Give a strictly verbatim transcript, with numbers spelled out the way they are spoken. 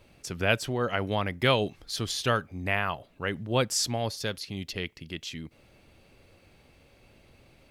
So that's where I want to go. So start now, right? What small steps can you take to get you